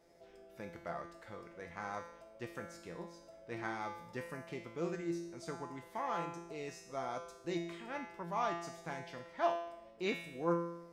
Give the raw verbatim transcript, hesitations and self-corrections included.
think about code. They have different skills, they have different capabilities, and so what we find is that they can provide substantial help if we're